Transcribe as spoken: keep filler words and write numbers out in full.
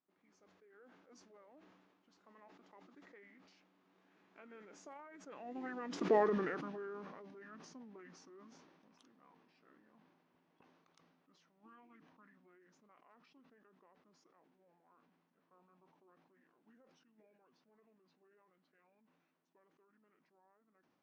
a piece up there as well, just coming off the top of the cage. And then the sides and all the way around to the bottom and everywhere, I layered some laces. Let's zoom out and show you. This really pretty lace, and I actually think I got this at Walmart, if I remember correctly. We have two Walmarts. One of them is way out in town. It's about a thirty minute drive, and I